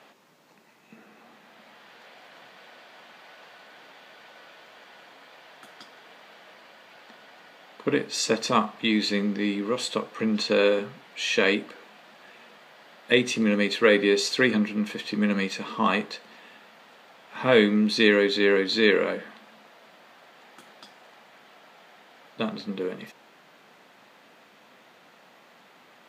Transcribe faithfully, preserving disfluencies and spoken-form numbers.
Got it set up using the Rostock printer shape, eighty millimeter radius, three hundred fifty millimeter height, home zero zero zero. That doesn't do anything.